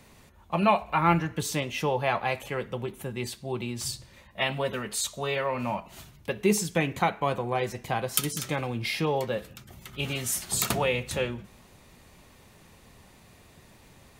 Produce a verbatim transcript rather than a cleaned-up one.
I'm not one hundred percent sure how accurate the width of this wood is and whether it's square or not. But this has been cut by the laser cutter, so this is going to ensure that it is square too.